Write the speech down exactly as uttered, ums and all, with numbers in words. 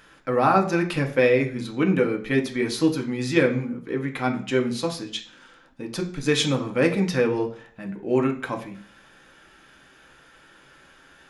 Arrived at a cafe whose window appeared to be a sort of museum of every kind of German sausage, they took possession of a vacant table and ordered coffee.